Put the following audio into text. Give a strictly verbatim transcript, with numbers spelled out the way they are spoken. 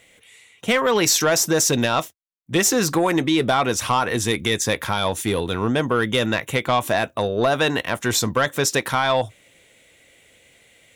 Can't really stress this enough. This is going to be about as hot as it gets at Kyle Field. And remember, again, that kickoff at eleven after some breakfast at Kyle.